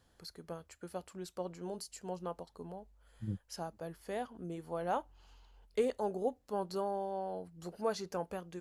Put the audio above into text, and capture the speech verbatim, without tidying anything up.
Parce que ben, tu peux faire tout le sport du monde, si tu manges n'importe comment, Mm. ça va pas le faire, mais voilà. Et en gros, pendant... Donc moi, j'étais en perte de